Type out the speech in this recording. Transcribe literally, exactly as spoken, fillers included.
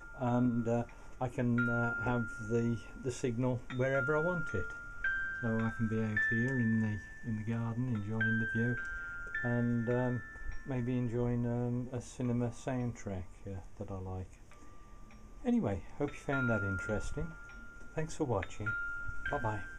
and uh, I can uh, have the the signal wherever I want it. So I can be out here in the in the garden enjoying the view, and um, maybe enjoying um, a cinema soundtrack uh, that I like. Anyway, hope you found that interesting. Thanks for watching. Bye bye.